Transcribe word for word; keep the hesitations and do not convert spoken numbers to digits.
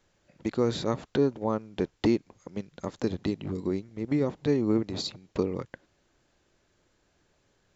because after one the date I mean after the date you are going maybe after you going is simple what